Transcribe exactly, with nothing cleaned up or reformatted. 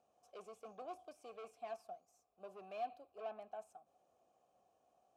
Existem duas possíveis reações: movimento e lamentação.